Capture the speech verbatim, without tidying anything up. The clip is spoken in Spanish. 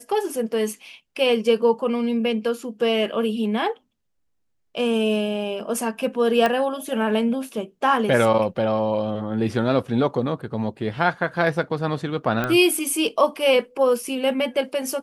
cosas. Entonces, que él llegó con un invento súper original, eh, o sea, que podría revolucionar la industria y tales. Pero, pero le hicieron a lo Flynn loco, ¿no? Que como que, ja, ja, ja, esa cosa no sirve para nada. Sí, sí, sí, o que posiblemente él pensó